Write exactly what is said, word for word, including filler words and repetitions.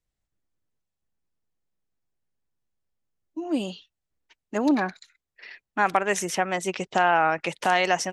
Uy, de una. Ah, aparte, si ya me decís que está, que está él haciendo